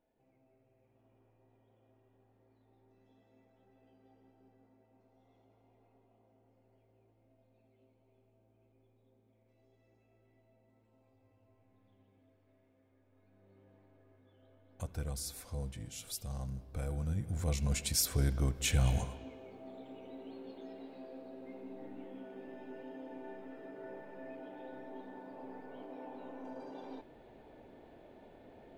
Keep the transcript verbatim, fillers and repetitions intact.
A teraz wchodzisz w stan pełnej uważności swojego ciała.